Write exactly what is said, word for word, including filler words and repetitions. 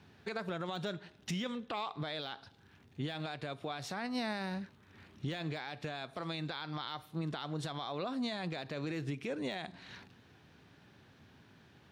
kita bulan Ramadan diem tok Mbak Ela, ya nggak ada puasanya, ya nggak ada permintaan maaf minta ampun sama Allahnya, nggak ada wirid zikirnya.